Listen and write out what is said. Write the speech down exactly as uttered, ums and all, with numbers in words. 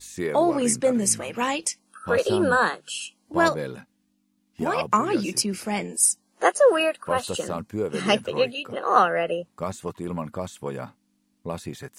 always been this way, right? Pretty much. Well, why are you two friends? That's a weird question. I figured you'd know already. Kasvot ilman kasvoja, lasiset